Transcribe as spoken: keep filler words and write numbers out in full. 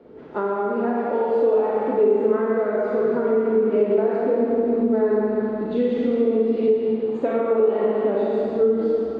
Uh, we have also activists, migrants who are coming from the lesbian movement, the Jewish community, several anti-fascist groups.